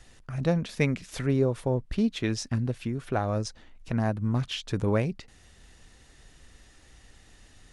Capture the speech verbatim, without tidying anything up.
I don't think three or four peaches and a few flowers can add much to the weight.